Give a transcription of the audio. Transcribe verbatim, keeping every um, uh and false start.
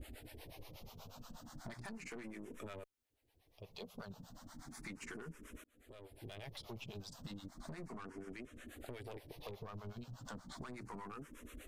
I can show you uh, a different feature of Max, which is the Playbar movie. I always like the Playbar movie. The Playbar